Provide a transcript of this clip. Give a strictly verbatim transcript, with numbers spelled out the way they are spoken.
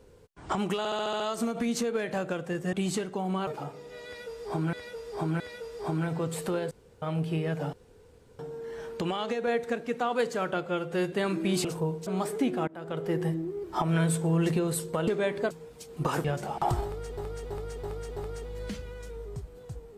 हम क्लास में पीछे बैठा करते थे, टीचर को हमारा था, हमने हमने हमने कुछ तो ऐसा काम किया था। तुम आगे बैठकर किताबें चाटा करते थे, हम पीछे को मस्ती काटा करते थे। हमने स्कूल के उस पल बैठकर भर गया था।